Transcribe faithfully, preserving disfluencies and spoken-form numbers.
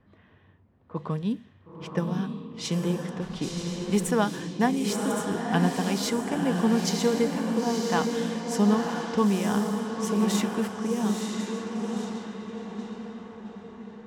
ここに人は死んでいくとき、実は何一つあなたが一生懸命この地上で蓄えたその富やその祝福や